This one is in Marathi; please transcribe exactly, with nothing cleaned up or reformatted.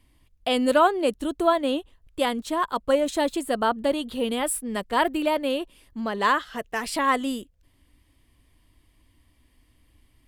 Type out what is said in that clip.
एनरॉन नेतृत्वाने त्यांच्या अपयशाची जबाबदारी घेण्यास नकार दिल्याने मला हताशा आली.